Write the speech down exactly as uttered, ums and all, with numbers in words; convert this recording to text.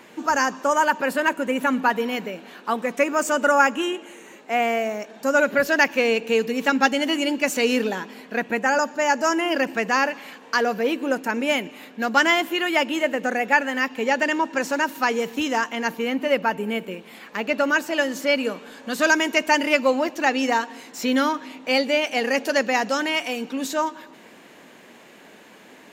Para todas las personas que utilizan patinete. Aunque estéis vosotros aquí, eh, todas las personas que, que utilizan patinete tienen que seguirla. Respetar a los peatones y respetar a los vehículos también. Nos van a decir hoy aquí desde Torrecárdenas que ya tenemos personas fallecidas en accidentes de patinete. Hay que tomárselo en serio. No solamente está en riesgo vuestra vida, sino el de el resto de peatones e incluso